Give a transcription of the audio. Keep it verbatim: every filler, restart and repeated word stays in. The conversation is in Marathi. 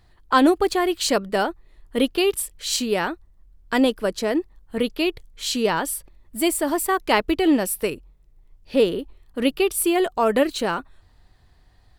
अनौपचारिक शब्द रिकेट्सशिया अनेकवचन रिकेट्शियास जे सहसा कॅपिटल नसते हे रिकेट्सियल ऑर्डरच्या